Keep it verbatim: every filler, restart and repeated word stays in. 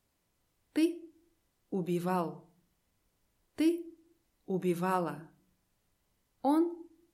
Ты убивал. Ты убивала. Он